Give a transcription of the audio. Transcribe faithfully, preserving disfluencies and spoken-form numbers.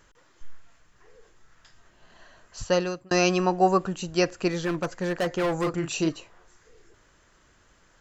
салют но я не могу выключить детский режим подскажи как его выключить